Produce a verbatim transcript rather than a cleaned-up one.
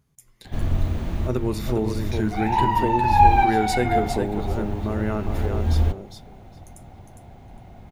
Other waterfalls include Rincon Falls, Rio Seco Falls, and Mariana Falls.